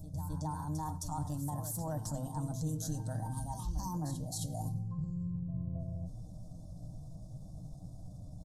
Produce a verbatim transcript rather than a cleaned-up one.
See, Don, I'm not talking metaphorically. I'm a beekeeper, and I got hammered yesterday.